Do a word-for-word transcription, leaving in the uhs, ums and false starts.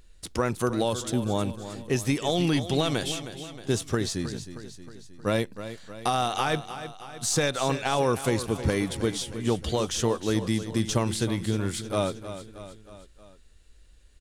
Brentford lost two one is the only blemish this preseason, right? Uh, I said on our Facebook page, which you'll plug shortly, the, the Charm City Gooners uh,